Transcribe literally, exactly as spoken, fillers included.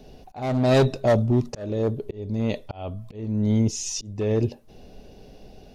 Ahmed Abou Taleb est né à Beni Sidel.